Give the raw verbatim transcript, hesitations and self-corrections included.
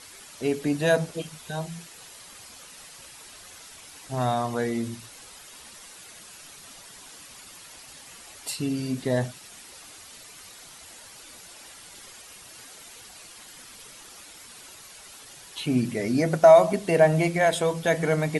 APJ Abdul Kalam. हाँ भाई। ठीक है। ठीक है, ये बताओ कि तिरंगे के अशोक चक्र में